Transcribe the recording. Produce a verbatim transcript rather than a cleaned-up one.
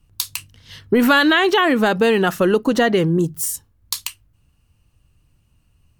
River Niger and River Benue na for Lokoja dem meet.